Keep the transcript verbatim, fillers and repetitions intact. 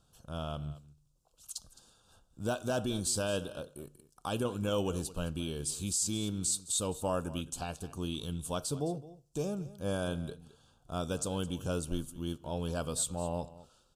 Um, that that being said, uh, I don't know what his plan B is. He seems so far to be tactically inflexible, Dan, and uh, that's only because we've we only have a small